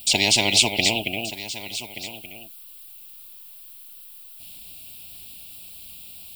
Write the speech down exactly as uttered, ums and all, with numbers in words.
Sería saber su opinión, opinión, sería saber su opinión, opinión.